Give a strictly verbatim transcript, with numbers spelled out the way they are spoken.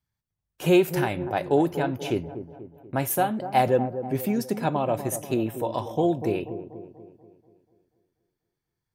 Cave Time by O Tian Chin. My son, Adam, refused to come out of his cave for a whole day.